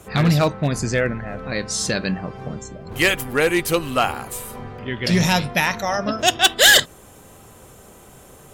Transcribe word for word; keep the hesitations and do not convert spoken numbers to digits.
How many health points does Aridon have? I have seven health points left. Get ready to laugh. You're gonna Do you have back armor?